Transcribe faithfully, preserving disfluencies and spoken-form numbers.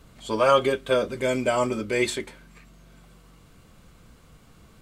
So that'll get uh, the gun down to the basic